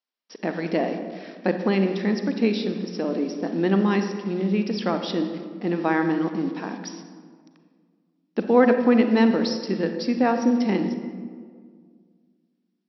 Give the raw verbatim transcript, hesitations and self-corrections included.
every day by planning transportation facilities that minimize community disruption and environmental impacts. The board appointed members to the two thousand ten